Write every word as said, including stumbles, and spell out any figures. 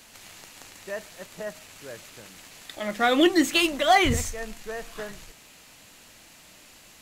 That's a test question. I'm gonna try and win this game, guys! Second question.